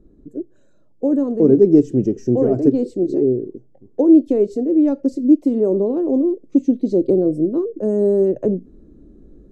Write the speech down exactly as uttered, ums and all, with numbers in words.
Oradan da orada bir, geçmeyecek çünkü orada artık geçmeyecek. E, on iki ay içinde bir yaklaşık bir trilyon dolar onu küçültecek en azından. E, hani